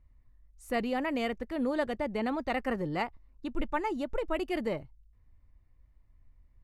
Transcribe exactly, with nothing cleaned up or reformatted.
சரியான நேரத்துக்கு நூலகத்த தினமும் திறக்கறது இல்ல. இப்படி பண்ணா எப்படி படிக்கிறது?